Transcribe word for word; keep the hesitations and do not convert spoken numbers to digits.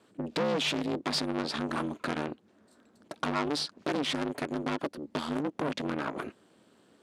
شہری بسن منٛز ہنگامہٕ کران تہٕ عوامس پریشان کرنہٕ باپتھ بہانہٕ پٲٹھۍ مناوان